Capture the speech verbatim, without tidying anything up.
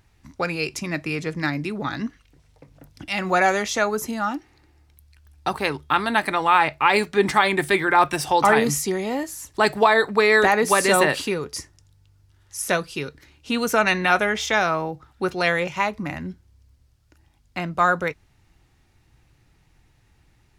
twenty eighteen at the age of ninety-one. And what other show was he on? Okay, I'm not going to lie. I've been trying to figure it out this whole time. Are you serious? Like, why, where, that is what so is it? cute. So cute. He was on another show with Larry Hagman and Barbara.